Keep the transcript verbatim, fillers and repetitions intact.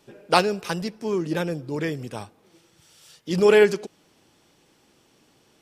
나는 반딧불이라는 노래입니다. 이 노래를 듣고